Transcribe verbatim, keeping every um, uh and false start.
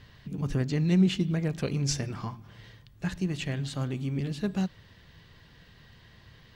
متوجه نمیشید مگر تا این سنها. وقتی به چهل سالگی میرسه بعد